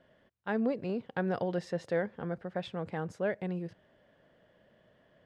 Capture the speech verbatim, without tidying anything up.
I'm Whitney. I'm the oldest sister. I'm a professional counselor and a youth.